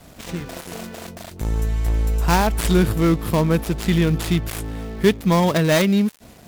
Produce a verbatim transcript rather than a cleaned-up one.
Herzlich willkommen zu Chili und Chips. Heute mal alleine im